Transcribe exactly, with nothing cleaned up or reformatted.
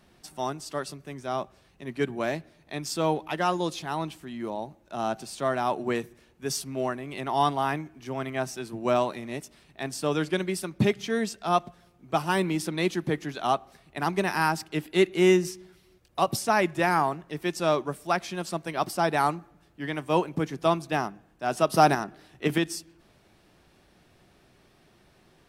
It's fun, start some things out in a good way. And so I got a little challenge for you all uh, to start out with this morning, and online joining us as well in it. And so there's going to be some pictures up behind me, some nature pictures up, and I'm going to ask if it is upside down, if it's a reflection of something upside down, you're going to vote and put your thumbs down. That's upside down. If it's